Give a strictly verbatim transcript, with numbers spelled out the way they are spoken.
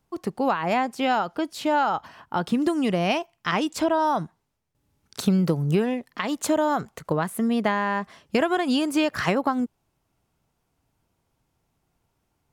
듣고 와야죠. 그쵸? 어, 김동률의 아이처럼. 김동률 아이처럼 듣고 왔습니다. 여러분은 이은지의 가요광